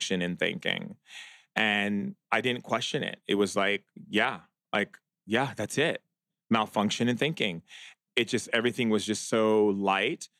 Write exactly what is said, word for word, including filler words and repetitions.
action and thinking. And I didn't question it. It was like, yeah, like, yeah, that's it. Malfunction in thinking. It just, everything was just so light.